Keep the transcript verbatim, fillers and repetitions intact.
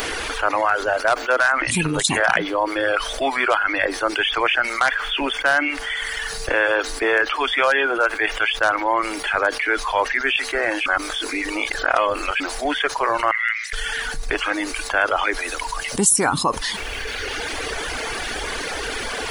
سلام و عرض ادب دارم. انشالله که ایام خوبی رو همه عزیزان داشته باشن. مخصوصا به توصیه‌های وزارت بهداشت درمان توجه کافی بشه که انشالله مسئولین حوض کرونا بتونیم زودتر رهایی پیدا بکنیم. بسیار خوب.